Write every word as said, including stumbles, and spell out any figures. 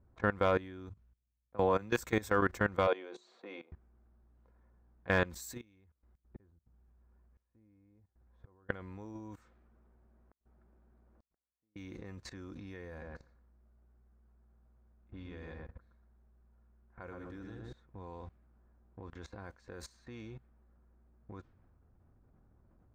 return value, well, in this case, our return value is C. And C is C, so we're going to move C into E A X. E A X. How do we do this? Well, we'll just access C with